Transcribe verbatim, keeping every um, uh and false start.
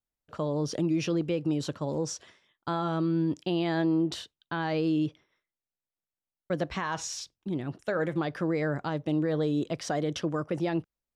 musicals, and usually big musicals. Um, and I, for the past, you know, third of my career, I've been really excited to work with young